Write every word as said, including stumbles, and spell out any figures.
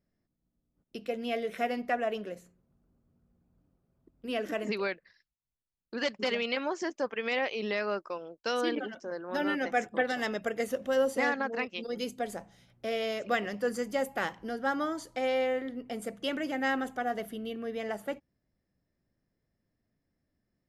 Y que ni el gerente hablara inglés. Ni el gerente. Sí, bueno. Terminemos esto primero y luego con todo sí, el no, gusto no, del mundo. No, no, no, per perdóname, porque puedo ser no, no, muy, muy dispersa. Eh, sí. Bueno, entonces ya está. Nos vamos el, en septiembre ya nada más para definir muy bien las fechas.